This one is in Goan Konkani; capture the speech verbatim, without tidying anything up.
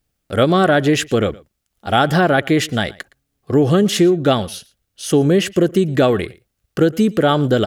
रमा राजेश परब, राधा राकेश नायक, रोहन शिव गांवस, सोमेश प्रतीक गावडे, प्रतीप राम दलाल